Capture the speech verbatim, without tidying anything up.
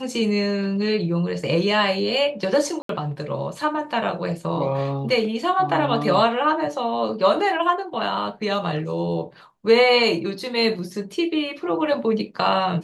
인공지능을 이용을 해서 에이아이의 여자친구를 만들어. 사만타라고 해서. 와, 근데 이 사만타라고 아, 대화를 하면서 연애를 하는 거야. 그야말로. 왜 요즘에 무슨 티비 프로그램 보니까